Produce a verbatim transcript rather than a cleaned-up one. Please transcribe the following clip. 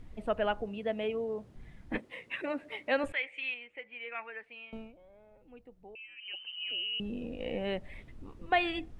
só pela comida meio... eu não sei se você diria uma coisa assim muito boa. É, mas